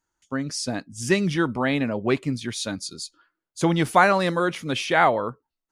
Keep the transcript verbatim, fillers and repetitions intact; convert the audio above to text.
spring scent zings your brain and awakens your senses. So when you finally emerge from the shower,